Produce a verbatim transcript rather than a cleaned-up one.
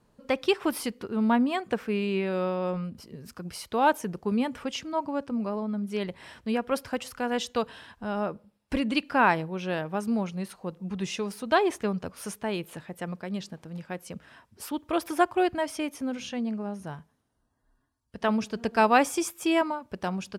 Таких вот ситу- моментов и э, как бы ситуаций, документов очень много в этом уголовном деле. Но я просто хочу сказать, что э, предрекая уже возможный исход будущего суда, если он так состоится, хотя мы, конечно, этого не хотим, суд просто закроет на все эти нарушения глаза. Потому что такова система, потому что